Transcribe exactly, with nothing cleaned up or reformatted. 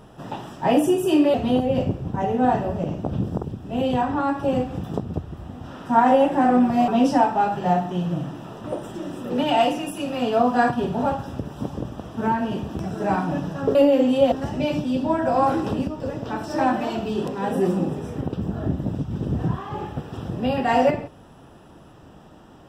ICC में मेरे परिवार है। मैं यहाँ के कार्यक्रम में हमेशा भाग लेती हूँ। मैं आईसीसी में योगा की बहुत पुरानी छात्रा हूँ। मेरे लिए मैं कीबोर्ड और गीत कक्षा में भी हाजिर हूँ। मैं डायरेक्ट